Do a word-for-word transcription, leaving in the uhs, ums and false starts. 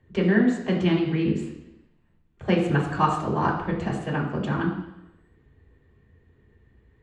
Dinners at Danny Reeves. Place must cost a lot, protested Uncle John.